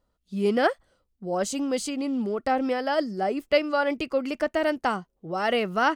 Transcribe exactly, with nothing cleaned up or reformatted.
ಏನ washing ಮೆಷಿನಿನ್ motor ಮ್ಯಾಲ life time warranty ಕೊಡ್ಲಿಕತ್ತಾರಂತ, ವಾರೆವ್ಹಾ!